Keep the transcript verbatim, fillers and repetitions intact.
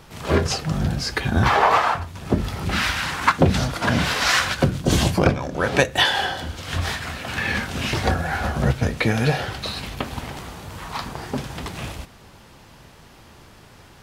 This one is kind of, okay. Hopefully I don't rip it, or rip it good.